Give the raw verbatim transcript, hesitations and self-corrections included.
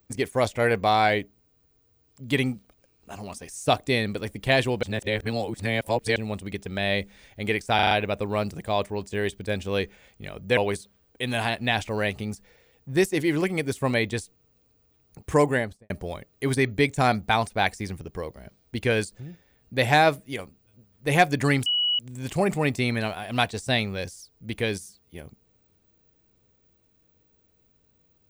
get frustrated by getting, I don't want to say sucked in, but like the casual once we get to May and get excited about the run to the College World Series potentially. You know, they're always in the national rankings. This, if you're looking at this from a just program standpoint, it was a big time bounce back season for the program because mm-hmm. they have, you know, they have the dream, the twenty twenty team, and I'm not just saying this because, you know,